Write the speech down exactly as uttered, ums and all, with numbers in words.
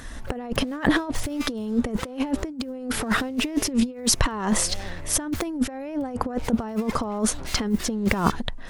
but I cannot help thinking that they have been doing for hundreds of years past something very like what the Bible calls tempting God.